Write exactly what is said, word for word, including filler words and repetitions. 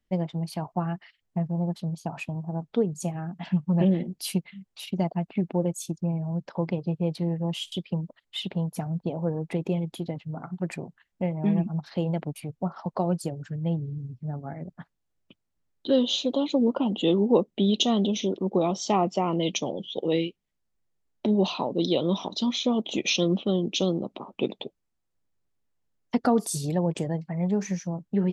那个什么小花，还有那个什么小生他的对家，然后呢、嗯、去去在他剧播的期间，然后投给这些就是说视频视频讲解或者是追电视剧的什么 U P 主，然后让他们黑那部剧，哇，好高级！我说那你现在玩的。对，是，但是我感觉如果 B 站就是如果要下架那种所谓不好的言论，好像是要举身份证的吧，对不对？太高级了，我觉得，反正就是说有